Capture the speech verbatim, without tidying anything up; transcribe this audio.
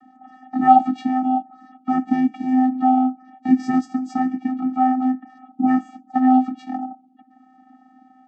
The Alpha Channel, that they can uh, exist inside the GIMP environment with an Alpha Channel.